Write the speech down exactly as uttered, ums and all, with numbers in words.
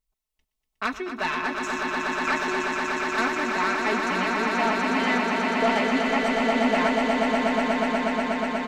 After that, actually, after that, I didn't reach out to him, but he kept coming back.